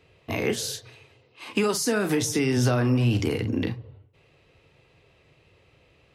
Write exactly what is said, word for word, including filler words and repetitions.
Yes, your services are needed.